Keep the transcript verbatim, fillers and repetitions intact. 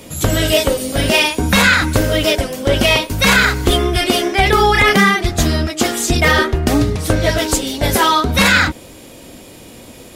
둥글게 둥글게 자 둥글게 둥글게 자 빙글빙글 돌아가며 춤을 춥시다. 손뼉을 치면서